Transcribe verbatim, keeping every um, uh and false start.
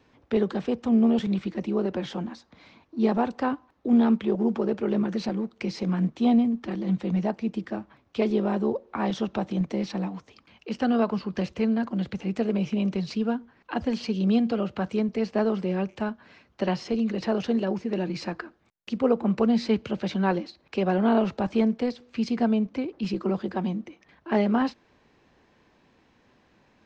pero que afecta a un número significativo de personas y abarca un amplio grupo de problemas de salud que se mantienen tras la enfermedad crítica que ha llevado a esos pacientes a la U C I. Esta nueva consulta externa con especialistas de medicina intensiva hace el seguimiento a los pacientes dados de alta tras ser ingresados en la U C I de la Risaca. El equipo lo componen seis profesionales que valoran a los pacientes físicamente y psicológicamente. Además,